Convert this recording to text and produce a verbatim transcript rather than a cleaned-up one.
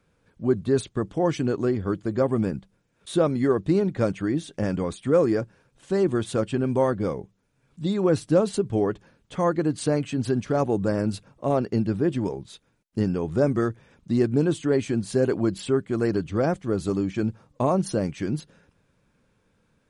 would disproportionately hurt the government. Some European countries and Australia favor such an embargo. The U S does support targeted sanctions and travel bans on individuals. In November, the administration said it would circulate a draft resolution on sanctions